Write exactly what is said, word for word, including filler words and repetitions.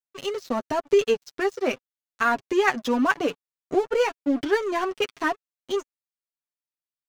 ᱤᱧ ᱥᱚᱛᱟᱵᱫᱤ ᱮᱠᱥᱯᱨᱮᱥ ᱨᱮ ᱟᱹᱲᱛᱤᱭᱟᱜ ᱡᱚᱢᱟᱜ ᱨᱮ ᱩᱯ ᱨᱮᱭᱟᱜ ᱠᱩᱴᱨᱟᱹᱧ ᱧᱟᱢ ᱠᱮᱫ ᱠᱷᱟᱱ ᱤᱧ